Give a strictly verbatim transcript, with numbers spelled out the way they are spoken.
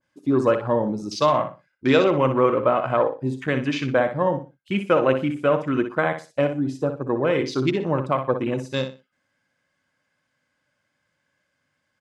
Feels Like Home is the song. The other one wrote about how his transition back home, he felt like he fell through the cracks every step of the way. So he didn't want to talk about the incident.